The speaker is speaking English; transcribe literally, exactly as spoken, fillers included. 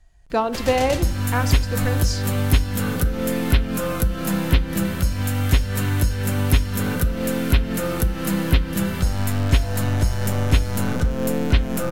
Gone to bed? Asked the prince.